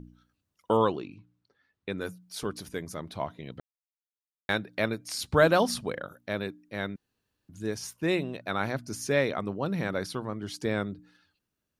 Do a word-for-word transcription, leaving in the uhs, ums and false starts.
early in the sorts of things I'm talking about. And and it's spread elsewhere. And it and this thing, and I have to say, on the one hand, I sort of understand